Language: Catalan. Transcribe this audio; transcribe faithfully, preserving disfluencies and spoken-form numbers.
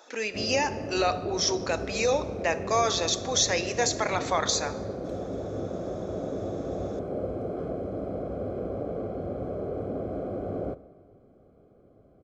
Prohibia la usucapió de coses posseïdes per la força.